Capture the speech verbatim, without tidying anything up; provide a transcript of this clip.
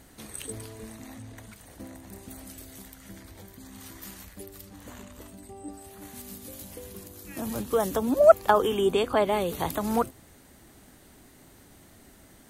เพื่อนๆต้องมุดเอาอีหลีเด้ค่อยได้ค่ะต้องมุด